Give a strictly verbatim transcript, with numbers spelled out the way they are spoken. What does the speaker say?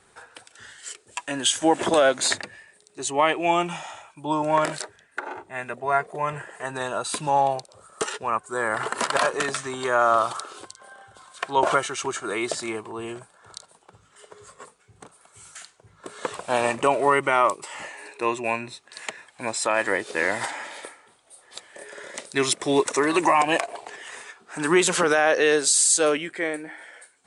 And there's four plugs. This white one, blue one, and a black one, and then a small one up there. That is the uh, low pressure switch for the A C, I believe. And don't worry about those ones on the side right there. You'll just pull it through the grommet. And the reason for that is so you can